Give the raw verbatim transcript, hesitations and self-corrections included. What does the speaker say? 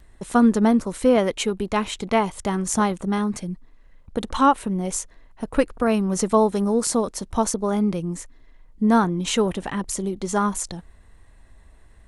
the fundamental fear that she would be dashed to death down the side of the mountain. But apart from this, her quick brain was evolving all sorts of possible endings, none short of absolute disaster.